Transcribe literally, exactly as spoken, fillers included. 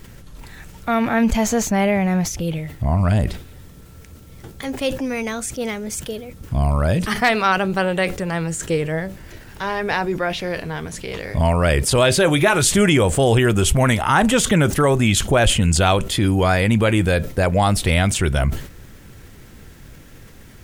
Um, I'm Tessa Snyder, and I'm a skater. All right. I'm Peyton Marinelski, and I'm a skater. All right. I'm Autumn Benedict, and I'm a skater. I'm Abby Brushert, and I'm a skater. All right. So I said we got a studio full here this morning. I'm just going to throw these questions out to uh, anybody that, that wants to answer them.